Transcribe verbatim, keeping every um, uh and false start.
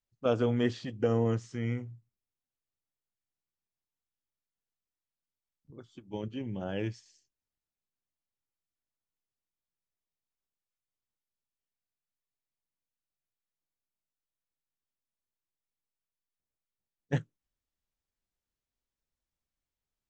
Fazer um mexidão assim. Oxe, bom demais.